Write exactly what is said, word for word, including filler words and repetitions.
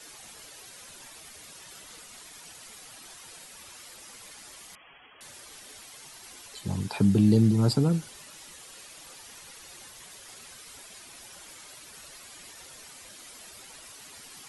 تمام. تحب الليمبي مثلا؟